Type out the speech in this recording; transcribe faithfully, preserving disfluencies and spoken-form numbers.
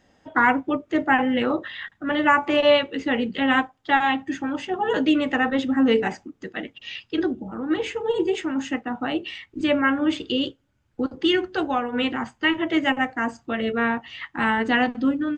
পার করতে পারলেও মানে রাতে, সরি রাতটা একটু সমস্যা হলেও দিনে তারা বেশ ভালোই কাজ করতে পারে। কিন্তু গরমের সময় যে সমস্যাটা হয়, যে মানুষ এই অতিরিক্ত গরমে রাস্তাঘাটে যারা কাজ করে বা আহ, যারা দৈনন্দিন